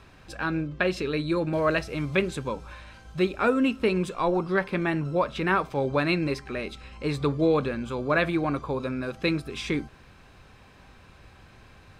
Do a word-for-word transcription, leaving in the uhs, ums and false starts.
and basically you're more or less invincible. The only things I would recommend watching out for when in this glitch is the wardens, or whatever you want to call them, the things that shoot.